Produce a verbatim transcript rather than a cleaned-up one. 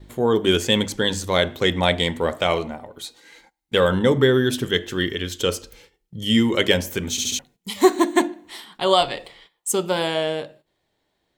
For it'll be the same experience as if I had played my game for a thousand hours. There are no barriers to victory. It is just you against the machine. I love it. So the